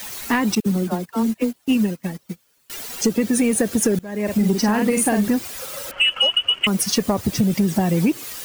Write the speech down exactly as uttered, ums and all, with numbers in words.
At Gmail dot ਕੌਮ ਤੇ email ਕਰਕੇ। ਜਿੱਥੇ ਤੁਸੀਂ ਇਸ ਐਪੀਸੋਡ ਬਾਰੇ ਆਪਣੇ ਵਿਚਾਰ ਦੇ ਸਕਦੇ ਹੋ, ਸਪਾਂਸਰਸ਼ਿਪ ਓਪਰਚੁਨਿਟੀਜ਼ ਬਾਰੇ ਵੀ